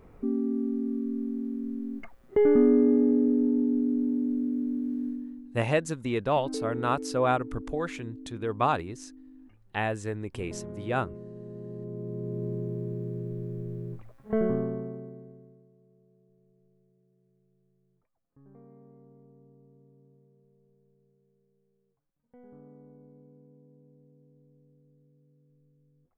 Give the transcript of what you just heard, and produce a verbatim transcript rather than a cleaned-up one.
The heads of the adults are not so out of proportion to their bodies as in the case of the young.